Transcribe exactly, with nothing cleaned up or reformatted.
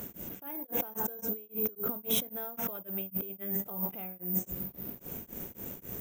Find the fastest way to Commissioner for the Maintenance of Parents.